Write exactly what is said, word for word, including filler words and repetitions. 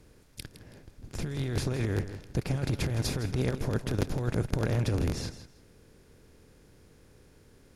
Three years later, the county transferred the airport to the Port of Port Angeles.